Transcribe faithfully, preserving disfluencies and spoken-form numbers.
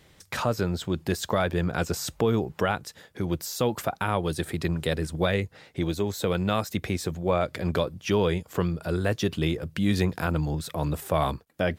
Cousins would describe him as a spoilt brat who would sulk for hours if he didn't get his way. He was also a nasty piece of work and got joy from allegedly abusing animals on the farm. Uh,